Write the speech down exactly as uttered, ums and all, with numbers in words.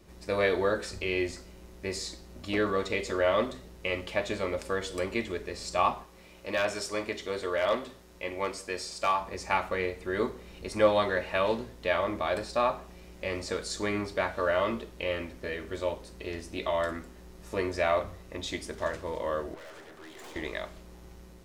So the way it works is this gear rotates around and catches on the first linkage with this stop, and as this linkage goes around, and once this stop is halfway through, it's no longer held down by the stop, and so it swings back around, and the result is the arm flings out and shoots the particle or whatever debris you're shooting out.